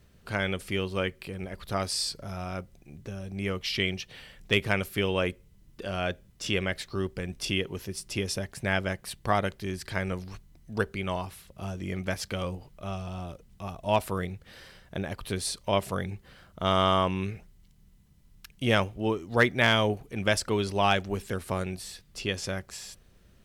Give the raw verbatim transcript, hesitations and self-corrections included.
kind of feels like, and Equitas, uh, the Neo Exchange, they kind of feel like uh, T M X Group and T with its T S X NavX product is kind of ripping off uh, the Invesco uh, uh, offering, an Equitas offering. Um, you know, well, right now Invesco is live with their funds. T S X